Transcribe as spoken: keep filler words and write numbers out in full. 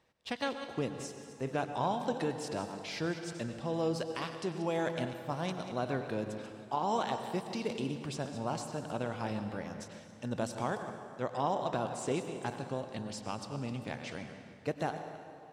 Check out Quince. They've got all the good stuff, shirts and polos, activewear, and fine leather goods, all at fifty to eighty percent less than other high-end brands. And the best part? They're all about safe, ethical, and responsible manufacturing. Get that